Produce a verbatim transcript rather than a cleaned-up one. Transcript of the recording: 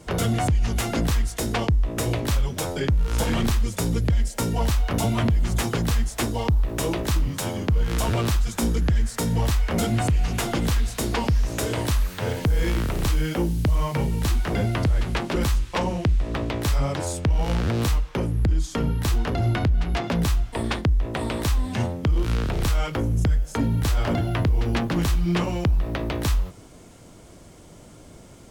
Let me see you do the gangsta walk. No matter what they say. All my niggas do the gangsta walk. All my niggas do the gangsta walk. No cruise anyway. All my bitches do the gangsta walk. Let me see you do the gangsta walk. Hey, hey, hey, little mama, put that tight dress on. Got a small proposition for you. You look kinda sexy, got it going on.